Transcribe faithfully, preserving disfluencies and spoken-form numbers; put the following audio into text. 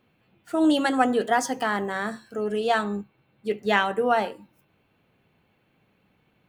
พรุ่งนี้มันวันหยุดราชการนะ รู้รึยัง หยุดยาวด้วย